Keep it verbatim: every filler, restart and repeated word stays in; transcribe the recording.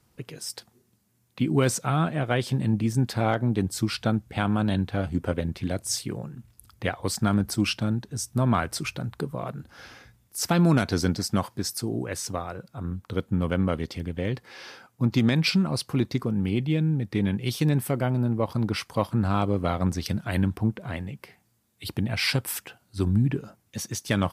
ist. Die U S A erreichen in diesen Tagen den Zustand permanenter Hyperventilation. Der Ausnahmezustand ist Normalzustand geworden. Zwei Monate sind es noch bis zur U S-Wahl. Am dritten November wird hier gewählt. Und die Menschen aus Politik und Medien, mit denen ich in den vergangenen Wochen gesprochen habe, waren sich in einem Punkt einig. Ich bin erschöpft, so müde. Es ist ja noch